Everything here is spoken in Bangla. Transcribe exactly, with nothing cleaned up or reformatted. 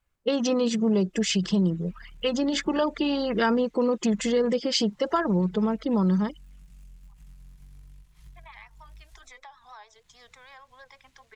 এই জিনিসগুলো একটু শিখে নিব। এই জিনিসগুলোও কি আমি কোনো টিউটোরিয়াল দেখে শিখতে পারবো? তোমার কি মনে হয়? হ্যাঁ, এখন কিন্তু যেটা হয় যে টিউটোরিয়াল গুলোতে কিন্তু